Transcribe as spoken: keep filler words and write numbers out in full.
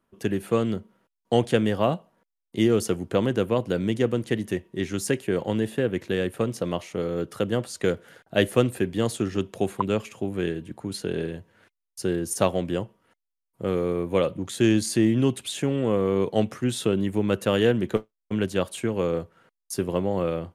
téléphone en caméra et euh, ça vous permet d'avoir de la méga bonne qualité. Et je sais qu'en effet, avec les iPhones, ça marche euh, très bien parce que iPhone fait bien ce jeu de profondeur, je trouve, et du coup, c'est, c'est, ça rend bien. Euh, voilà, donc c'est, c'est une option euh, en plus euh, niveau matériel, mais comme, comme l'a dit Arthur, euh, c'est vraiment, euh,